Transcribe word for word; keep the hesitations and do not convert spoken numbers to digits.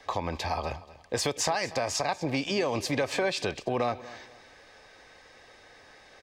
Kommentare. Es wird Zeit, dass Ratten wie ihr uns wieder fürchtet. Oder